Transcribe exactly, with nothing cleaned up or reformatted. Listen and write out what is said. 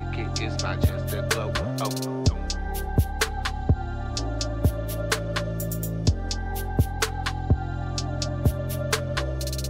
It's not just a glow. Oh.